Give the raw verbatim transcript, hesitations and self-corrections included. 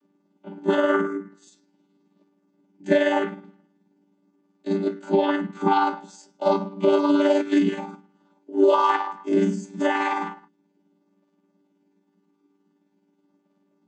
birds, dead in the corn crops of Bolivia. What is that?